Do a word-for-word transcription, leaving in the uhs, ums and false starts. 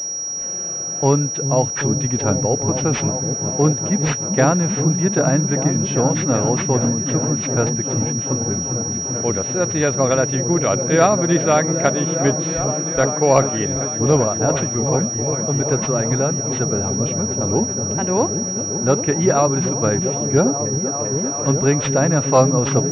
und auch zu digitalen Bauprozessen und gibt gerne fundierte Einblicke in Chancen, Herausforderungen und Zukunftsperspektiven von Ulm. Oh, das hört sich erstmal relativ gut an. Ja, würde ich sagen, kann ich mit d'accord gehen. Wunderbar, herzlich willkommen und mit dazu eingeladen Isabel Hammerschmidt. Hallo. Hallo. Laut K I arbeitest du bei F I G A und bringst deine Erfahrungen aus der